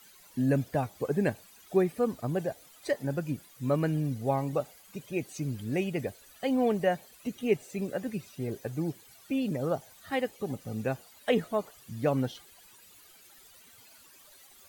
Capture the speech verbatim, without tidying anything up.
ꯂꯝꯇꯥꯛꯄ ꯑꯗꯨꯅ ꯀꯣꯏꯐꯝ ꯑꯃꯗ ꯆꯠꯅꯕꯒꯤ ꯃꯃꯜ ꯋꯥꯡꯕ ꯇꯤꯀꯦꯠꯁꯤꯡ ꯂꯩꯔꯒ ꯑꯩꯉꯣꯟꯗ ꯇꯤꯀꯦꯠꯁꯤꯡ ꯑꯗꯨꯒꯤ ꯁꯦꯜ ꯑꯗꯨ ꯄꯤꯅꯕ ꯍꯥꯏꯔꯛꯄ ꯃꯇꯝꯗ ꯑꯩꯍꯥꯛ ꯌꯥꯝꯅ